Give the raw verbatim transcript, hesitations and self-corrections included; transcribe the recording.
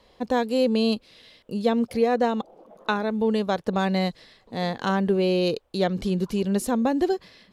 කතාගේ මේ යම් ක්‍රියාදාම ආරම්භ වුණේ වර්තමාන ආණ්ඩුවේ යම් තීන්දුව තීරණ සම්බන්ධව